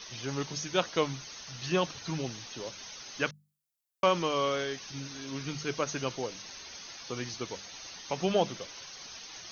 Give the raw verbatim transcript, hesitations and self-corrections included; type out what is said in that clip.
je me considère comme bien pour tout le monde, tu vois. Il y a pas de femme euh, où je ne serais pas assez bien pour elle. Ça n'existe pas. Enfin pour moi en tout cas.